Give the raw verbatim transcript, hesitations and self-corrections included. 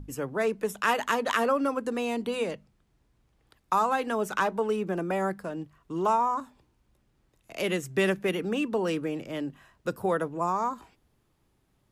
He's a rapist. I, I, I don't know what the man did. All I know is I believe in American law. It has benefited me believing in the court of law.